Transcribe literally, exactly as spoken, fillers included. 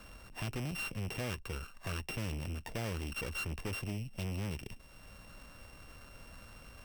Happiness and character are akin in the qualities of simplicity and unity.